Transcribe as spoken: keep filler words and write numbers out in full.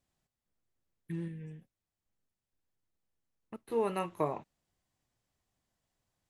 うん。あとはなんか、